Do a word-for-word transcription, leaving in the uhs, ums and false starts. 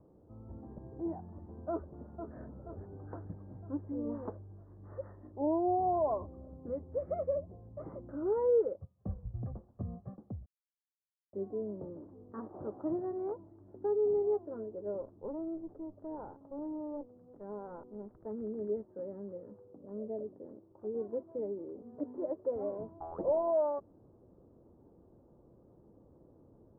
おー、めっちゃかわいい。グリーン、あ、そう、これがね、下に塗るやつなんだけど、オレンジ系か、こういうやつか、今下に塗るやつを選んでる。涙袋に。こういうどっちがいい？オッケーオッケーです。おー。